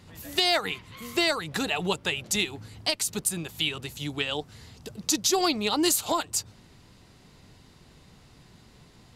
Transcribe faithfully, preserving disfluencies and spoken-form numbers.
Very, very good at what they do. Experts in the field, if you will. To join me on this hunt.